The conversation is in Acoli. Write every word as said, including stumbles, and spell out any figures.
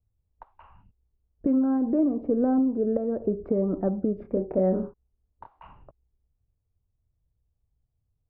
Pingo dini cilam gilego iteng abic keken.